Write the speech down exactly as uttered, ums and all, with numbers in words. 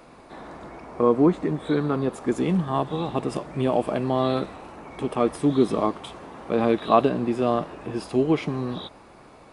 Äh, wo ich den Film dann jetzt gesehen habe, hat es mir auf einmal total zugesagt, weil halt gerade in dieser historischen